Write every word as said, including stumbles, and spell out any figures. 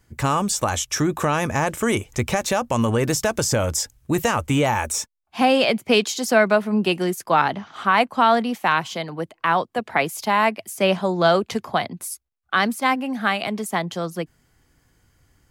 com slash true crime ad free to catch up on the latest episodes without the ads. Hey, it's Paige DeSorbo from Giggly Squad. High quality fashion without the price tag. Say hello to Quince. I'm snagging high-end essentials like